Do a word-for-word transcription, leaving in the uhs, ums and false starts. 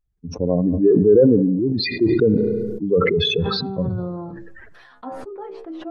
Falan veremedim diye bisikletten uzaklaşacaksın falan. Aslında işte şöyle